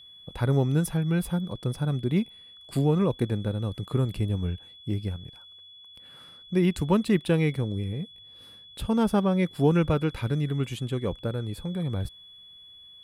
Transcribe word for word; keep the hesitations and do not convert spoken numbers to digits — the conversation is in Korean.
다름없는 삶을 산 어떤 사람들이 구원을 얻게 된다는 어떤 그런 개념을 얘기합니다. 근데 이 두 번째 입장의 경우에 천하 사방에 구원을 받을 다른 이름을 주신 적이 없다는 이 성경의 말씀,